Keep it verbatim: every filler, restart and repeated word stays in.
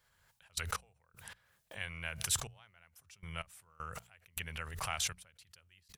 has a cohort. And at the school I'm at, I'm fortunate enough for I can get into every classroom, so I teach at least